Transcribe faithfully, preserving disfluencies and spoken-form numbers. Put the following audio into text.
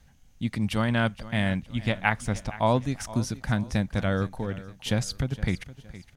You can join up and you get access to all the exclusive content that I record just for the patrons.